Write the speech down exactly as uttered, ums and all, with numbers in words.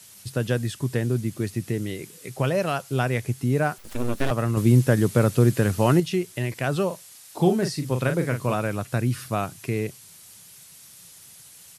si sta già discutendo di questi temi. E qual era l'area che tira? Secondo te l'avranno vinta gli operatori telefonici? E nel caso, come si potrebbe calcolare la tariffa che